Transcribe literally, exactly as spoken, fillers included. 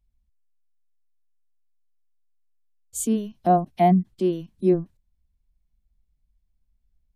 C O N D U